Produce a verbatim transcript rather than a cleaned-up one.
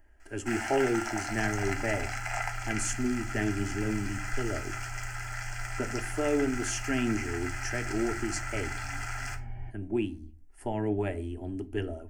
as we hollowed his narrow bed and smoothed down his lonely pillow, that the foe and the stranger would tread o'er his head, and we far away on the billow.